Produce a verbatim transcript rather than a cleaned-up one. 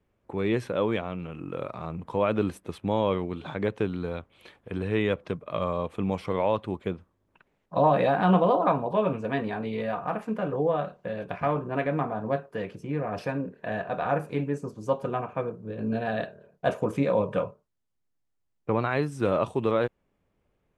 كويسة قوي عن ال... عن قواعد الاستثمار والحاجات ال- اللي هي بتبقى في المشروعات وكده. اه يعني انا بدور على الموضوع ده من زمان، يعني عارف انت اللي هو آه، بحاول ان انا اجمع معلومات آه، كتير عشان آه، ابقى عارف ايه البيزنس بالظبط اللي انا حابب ان انا ادخل فيه او ابداه. طب انا عايز اخد رأيك